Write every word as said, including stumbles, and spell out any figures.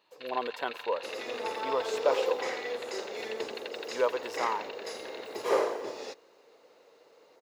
one on the tenth floor. You are special. You have a design.